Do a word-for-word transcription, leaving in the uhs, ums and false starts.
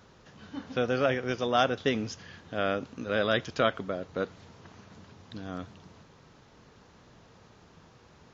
So there's like, there's a lot of things uh, that I like to talk about, but uh,